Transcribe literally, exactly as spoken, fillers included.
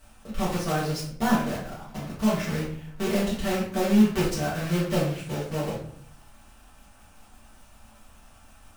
prophesies us bad weather. On the contrary, we entertain very bitter and revengeful thoughts.